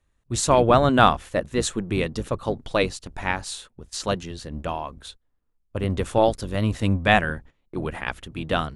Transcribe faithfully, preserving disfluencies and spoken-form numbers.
We saw well enough that this would be a difficult place to pass with sledges and dogs, but in default of anything better, it would have to be done.